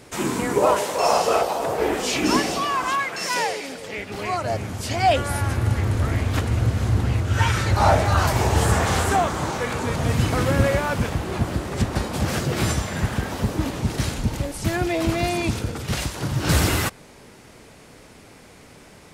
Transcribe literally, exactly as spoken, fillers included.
Your father is you. What a taste! Stop consuming me!